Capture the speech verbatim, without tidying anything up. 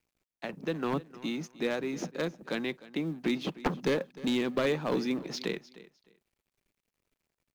At the northeast, there is a connecting bridge to the nearby housing estate.